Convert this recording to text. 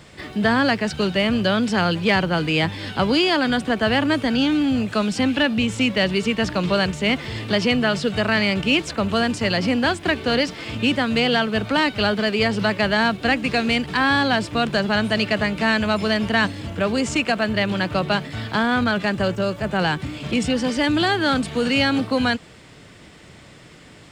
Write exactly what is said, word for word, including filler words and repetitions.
de la que escoltem doncs, al llarg del dia. Avui a la nostra taverna tenim, com sempre, visites, visites com poden ser la gent del Subterranean Kids, com poden ser la gent dels Tractores i també l'Albert Pla, que l'altre dia es va quedar pràcticament a les portes. Vàrem tenir que tancar, no va poder entrar, però avui sí que prendrem una copa amb el cantautor català. I si us sembla, doncs podríem començar